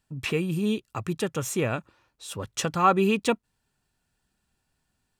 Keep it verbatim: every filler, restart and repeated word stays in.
भ्यैः अपि च तस्य स्वच्छताभिः च।